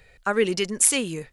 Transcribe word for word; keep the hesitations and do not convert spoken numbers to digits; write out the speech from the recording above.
I really didn't see you.